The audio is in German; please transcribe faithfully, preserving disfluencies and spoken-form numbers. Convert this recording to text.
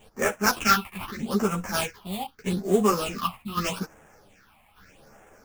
Der Blattland ist im unteren Teil tot, im oberen auch nur noch